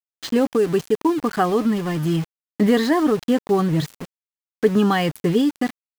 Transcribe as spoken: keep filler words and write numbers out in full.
шлепаю босиком по холодной воде, держа в руке конверсы. Поднимается ветер,